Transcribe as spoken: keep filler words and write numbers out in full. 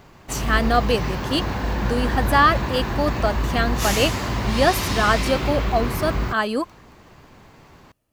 छ्यानब्बेदेखि दुई हजार एकको तथ्याङ्कले यस राज्यको औसत आयु